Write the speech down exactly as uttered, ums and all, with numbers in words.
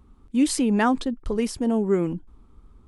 You see Mounted Policeman O'Roon.